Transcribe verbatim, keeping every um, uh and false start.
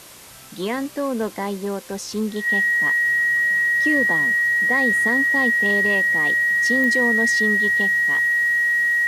議案等の概要と審議結果。きゅうばん、だいさんかい定例会陳情の審議結果。